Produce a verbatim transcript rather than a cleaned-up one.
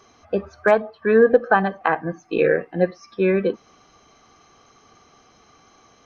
It spread through the planet's atmosphere and obscured its